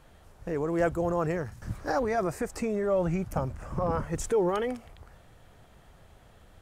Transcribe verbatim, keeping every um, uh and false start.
Hey, what do we have going on here? Yeah, we have a fifteen year old heat pump. Uh, it's still running.